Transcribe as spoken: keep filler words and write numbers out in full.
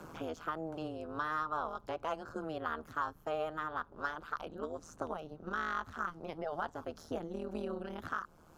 เคชั่นดีมากแบบว่าใกล้ๆก็คือมีร้านคาเฟ่น่ารักมากถ่ายรูปสวยมากค่ะเนี่ยเดี๋ยวว่าจะไปเขียนรีวิวเลยค่ะ